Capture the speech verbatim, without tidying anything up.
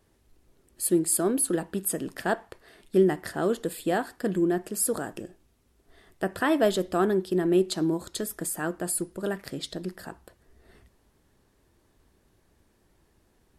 Su insom sulla pizza del crap, il na crausch de fiar che luna tel suradel. Da trai veige tonen china mecha morches che sauta super la cresta del crap.